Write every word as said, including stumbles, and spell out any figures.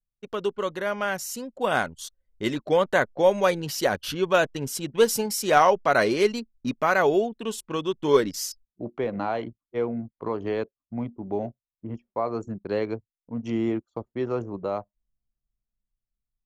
participa do programa há cinco anos. Ele conta como a iniciativa tem sido essencial para ele e para outros produtores. O Penai é um projeto muito bom. A gente faz as entregas, um dinheiro que só fez ajudar